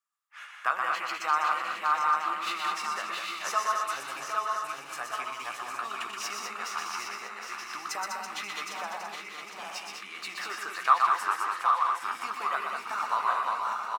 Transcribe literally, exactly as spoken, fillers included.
当然是这家市中心的香港餐厅，餐厅提供各种鲜美的海鲜，独家秘制的意大利面以及别具特色的招牌菜，一定会让你大饱口。